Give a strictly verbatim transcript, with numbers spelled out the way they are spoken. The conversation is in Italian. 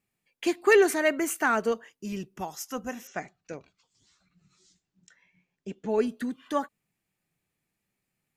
che quello sarebbe stato il posto perfetto. E poi tutto